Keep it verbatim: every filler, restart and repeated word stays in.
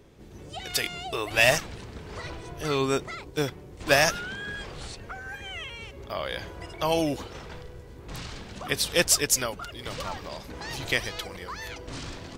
I'll take a little of that. A little of uh, that. Oh yeah. Oh. It's it's it's no no problem at all. If you can't hit twenty of them.